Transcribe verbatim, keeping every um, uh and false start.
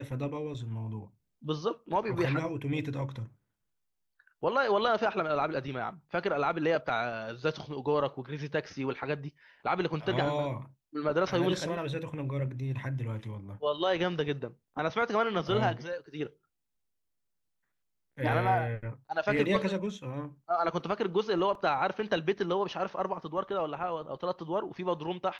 فده بوظ الموضوع بالظبط، ما هو او خلاها بيحد. اوتوميتد اكتر. والله والله انا في احلى من الالعاب القديمه يا عم. فاكر الالعاب اللي هي بتاع ازاي تخنق جارك وكريزي تاكسي والحاجات دي، الالعاب اللي كنت ترجع من اه المدرسه انا يوم لسه الخميس. بلعب ازاي تخنق جارك دي لحد دلوقتي والله. والله جامده جدا. انا سمعت كمان ان نزلوا لها اه. اجزاء كتيره. يعني انا آه، انا فاكر هي ليها كذا جزء. جزء اه. آه، انا كنت فاكر الجزء اللي هو بتاع، عارف انت البيت اللي هو مش عارف اربع ادوار كده ولا حاجه او ثلاث ادوار، وفي بدروم تحت